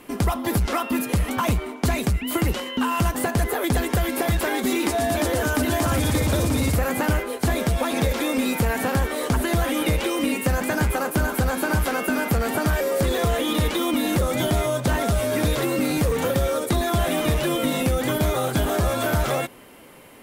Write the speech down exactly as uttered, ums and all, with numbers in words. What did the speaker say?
Rap it, rap it, aye, jay, free. All accept that every, every, every, every, every G. Why you they do me, tana tana? Say, why you they do me, tana tana? I say, why you they do me, tana tana, tana tana, tana tana, tana tana, tana tana. Why you they do me, oh yo, jay, you they do me, oh yo, why you they do me, oh yo, oh yo.